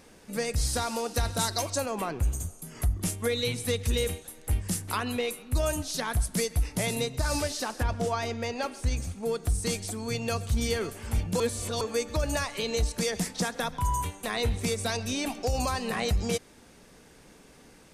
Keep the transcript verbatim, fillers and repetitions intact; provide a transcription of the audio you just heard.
Vex amount attack out no man. Release the clip and make gunshot spit. Anytime we shot a boy, men up six foot six, we no care. But so we gonna in a square, shot up nine face and give him woman nightmare.